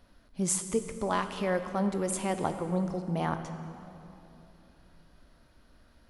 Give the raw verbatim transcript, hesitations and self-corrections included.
His thick black hair clung to his head like a wrinkled mat.